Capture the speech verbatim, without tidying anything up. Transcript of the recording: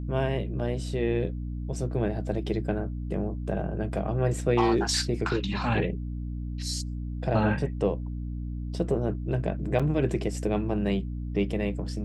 毎、毎週遅くまで働けるかなって思ったら、なんかあんまりそうああ、いう確性格かに、じゃなくはい。て、からまあはい。ちょっと、ちょっとな、なんか頑張るときはちょっと頑張んないといけないかもしれない。